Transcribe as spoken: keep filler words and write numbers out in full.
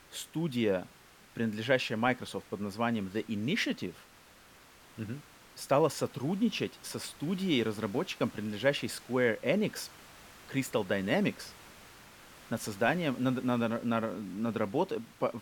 студия, принадлежащая Microsoft под названием The Initiative, mm-hmm. стала сотрудничать со студией, разработчиком, принадлежащей Square Enix, Crystal Dynamics, над созданием, над, над, над, над работой,